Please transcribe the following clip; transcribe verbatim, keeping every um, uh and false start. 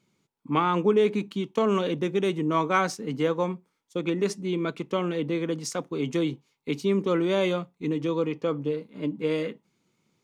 ma nguleki ki tolno e degré ji nogas e jeegom soke lesɗi makki tolno e degré ji sappo e joyi e cimtol weeyo ina jogori tobde en ɗe